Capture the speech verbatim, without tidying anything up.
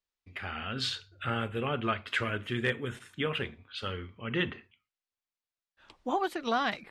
cars uh, that I'd like to try to do that with yachting. So I did. What was it like